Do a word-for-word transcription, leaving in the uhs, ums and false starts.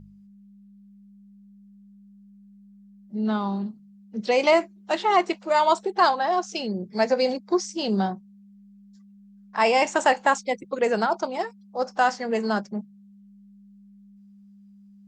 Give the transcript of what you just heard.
Não. O trailer já é tipo, é um hospital, né? Assim, mas eu vi muito por cima. Aí essa série que tá assistindo é tipo Grey's Anatomy, é? Ou tu tá assistindo Grey's Anatomy?